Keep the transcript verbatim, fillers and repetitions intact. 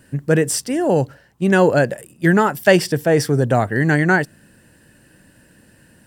but it's still, you know, uh, you're not face to face with a doctor. You know, you're not